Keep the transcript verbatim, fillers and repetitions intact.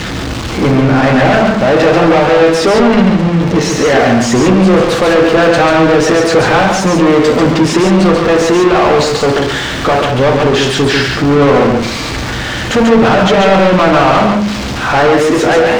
In einer weiteren Variation ist er ein sehnsuchtvoller Kirtan, der sehr zu Herzen geht und die Sehnsucht der Seele ausdrückt, Gott wirklich zu spüren. Tutu Bhajare Mana heißt, ist ein